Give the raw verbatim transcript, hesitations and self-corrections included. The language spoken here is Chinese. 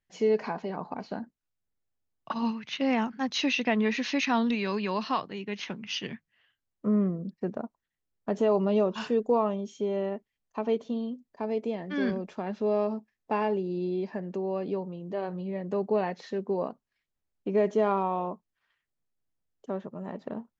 其实卡非常划算。哦，这样，那确实感觉是非常旅游友好的一个城市嗯，是的，而且我们有啊。去逛一些咖啡厅、咖啡店，嗯，就传说巴黎很多有名的名人都过来吃过，一个叫叫什么来着？